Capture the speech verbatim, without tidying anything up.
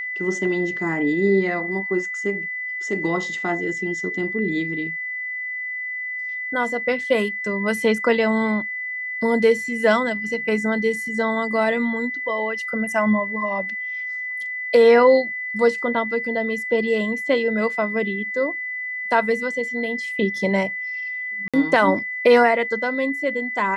que você me indicaria? Alguma coisa que você, você goste de fazer assim no seu tempo livre? Nossa, perfeito. Você escolheu um, uma decisão, né? Você fez uma decisão agora muito boa de começar um novo hobby. Eu vou te contar um pouquinho da minha experiência e o meu favorito. Talvez você se identifique, né? Então, eu era totalmente sedentária.